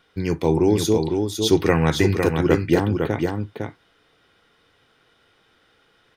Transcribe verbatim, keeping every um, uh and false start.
Mio pauroso, pauroso sopra una dentatura, sopra una dentatura bianca, bianca